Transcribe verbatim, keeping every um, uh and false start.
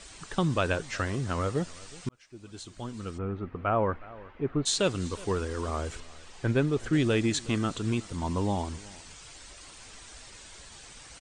come by that train, however. Much to the disappointment of those at the Bower, it was seven before they arrived, and then the three ladies came out to meet them on the lawn.